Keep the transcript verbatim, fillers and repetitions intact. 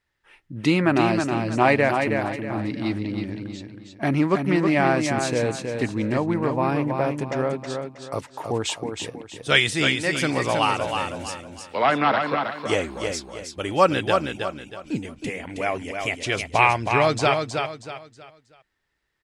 demonized them night after night on the evening news. And he looked me in the eyes and said, did we know we were lying about the drugs? Of course we did. So you see, Nixon was a lot of things. Well, I'm not a crook. Yeah, he was. But he wasn't a dummy. He knew damn well you can't just bomb drugs up.